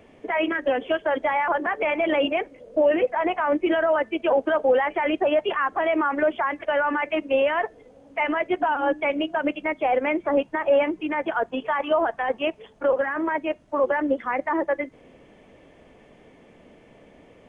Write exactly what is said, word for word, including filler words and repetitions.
દ્રશ્યો સર્જાયા હતા તેને લઈને પોલીસ અને કાઉન્સિલરો વચ્ચે જે ઉગ્ર બોલાચાલી થઈ હતી આખરે મામલો શાંત કરવા માટે મેયર તેમજ સ્ટેન્ડિંગ કમિટીના ચેરમેન સહિતના એએમસીના જે અધિકારીઓ હતા જે પ્રોગ્રામમાં જે પ્રોગ્રામ નિહાળતા હતા તે